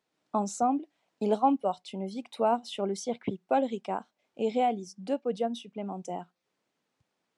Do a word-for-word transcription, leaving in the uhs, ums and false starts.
Ensemble, ils remportent une victoire sur le circuit Paul Ricard et réalisent deux podiums supplémentaires.